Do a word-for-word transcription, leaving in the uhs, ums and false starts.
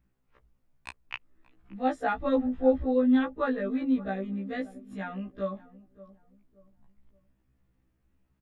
Vɔsa ƒe ʋuƒoƒo nyakpɔ le Winneba University ŋutɔ.